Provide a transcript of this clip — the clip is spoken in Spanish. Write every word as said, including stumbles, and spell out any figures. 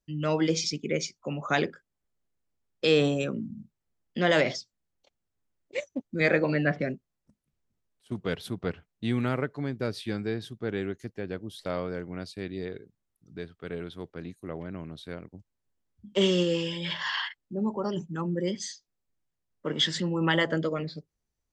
noble, si se quiere decir, como Hulk, eh, no la veas. Mi recomendación. Súper, súper. ¿Y una recomendación de superhéroe que te haya gustado, de alguna serie de superhéroes o película, bueno, no sé, algo? Eh, no me acuerdo los nombres, porque yo soy muy mala tanto con eso,